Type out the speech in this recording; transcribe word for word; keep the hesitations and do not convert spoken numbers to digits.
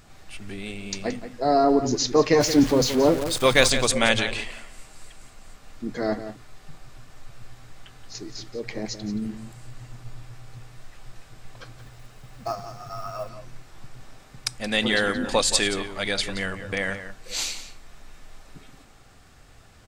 Should be... Uh, what is it? Spellcasting plus what? Spellcasting plus magic. Okay. Let's see, spellcasting... Uh, and then you're plus two, I guess, from your bear.